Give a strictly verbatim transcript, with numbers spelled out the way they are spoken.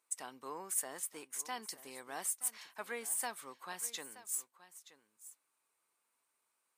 Istanbul says the extent of the arrests have raised several questions.